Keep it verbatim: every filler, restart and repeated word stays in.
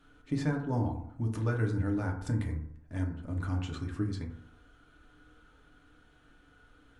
She sat long, with the letters in her lap, thinking, and unconsciously freezing.